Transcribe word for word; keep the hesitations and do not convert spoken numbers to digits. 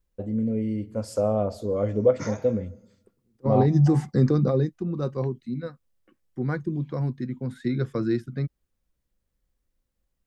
diminuir cansaço, ajudou bastante também. Então, Mas, além de tu, então, além de tu mudar tua rotina, por mais que tu mude tua rotina e consiga fazer isso, tu tem